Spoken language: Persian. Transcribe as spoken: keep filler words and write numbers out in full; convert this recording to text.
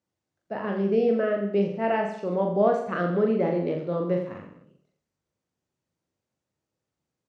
به عقیده من بهتر است شما باز تأملی در این اقدام بفرمایید.